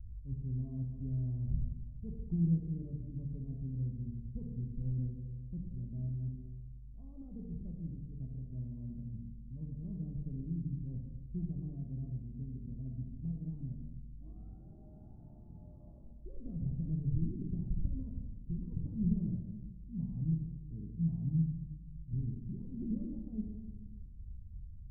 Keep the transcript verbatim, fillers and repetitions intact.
O kolacja, podskórek nieraz bywa tematem rozmów, podwieczorek, podśniadanek, a nawet ostatnio żeśmy tak reklamowali taki nowy program w telewizji, co sztuka Maja Gorado do sceny prowadzi, Majeranek. No dobra, to może zmienimy teraz temat. Czy ma pan żonę? Mam, mam. Jak wygląda pan